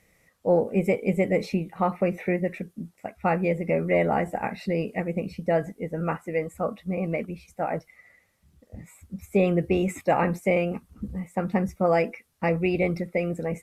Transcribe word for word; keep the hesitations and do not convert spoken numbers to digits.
Or is it is it that she halfway through the trip, like five years ago, realized that actually everything she does is a massive insult to me, and maybe she started seeing the beast that I'm seeing? I sometimes feel like I read into things and I